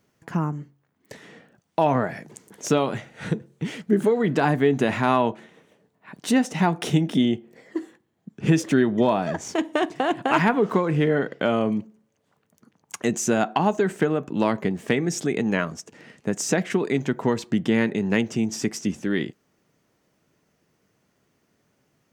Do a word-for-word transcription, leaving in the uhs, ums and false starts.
com. All right. So before we dive into how, just how kinky history was, I have a quote here. Um, it's uh, author Philip Larkin famously announced that sexual intercourse began in nineteen sixty-three.